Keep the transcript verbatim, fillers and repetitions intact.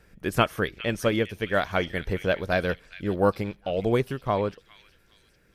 It's not free. And so you have to figure out how you're going to pay for that with either you're working all the way through college